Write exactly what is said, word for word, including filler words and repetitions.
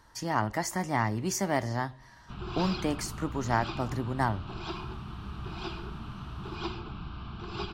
valencià al castellà i viceversa un text proposat pel tribunal.